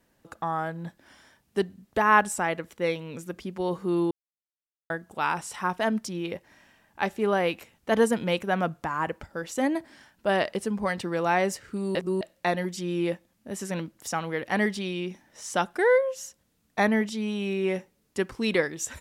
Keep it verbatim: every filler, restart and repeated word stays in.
on the bad side of things, the people who are glass half empty, I feel like that doesn't make them a bad person, but it's important to realize who, who energy, this is going to sound weird, energy suckers, energy depleters